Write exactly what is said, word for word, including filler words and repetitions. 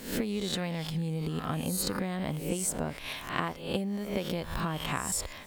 for you to join our community on Instagram and Facebook at In the Thicket Podcast.